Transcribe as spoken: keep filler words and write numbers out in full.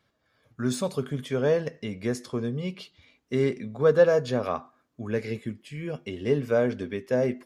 Le centre culturel et gastronomique est Guadalajara, où l'agriculture et l'élevage de bétail